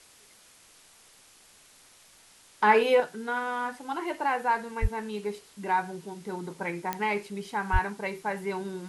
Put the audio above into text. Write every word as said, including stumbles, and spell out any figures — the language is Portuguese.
Aí, na semana retrasada, umas amigas que gravam conteúdo pra internet me chamaram pra ir fazer um